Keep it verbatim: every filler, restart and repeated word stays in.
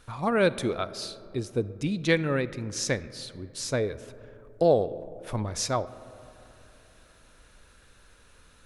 Horror to us is the degenerating sense which saith, all for myself.